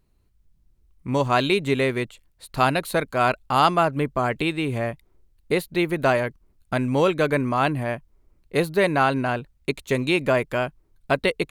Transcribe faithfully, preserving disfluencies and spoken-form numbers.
ਮੋਹਾਲੀ ਜ਼ਿਲ੍ਹੇ ਵਿੱਚ ਸਥਾਨਕ ਸਰਕਾਰ ਆਮ ਆਦਮੀ ਪਾਰਟੀ ਦੀ ਹੈ, ਇਸ ਦੀ ਵਿਧਾਇਕ ਅਨਮੋਲ ਗਗਨ ਮਾਨ ਹੈ, ਇਸ ਦੇ ਨਾਲ ਨਾਲ ਇੱਕ ਚੰਗੀ ਗਾਇਕਾ ਅਤੇ ਇੱਕ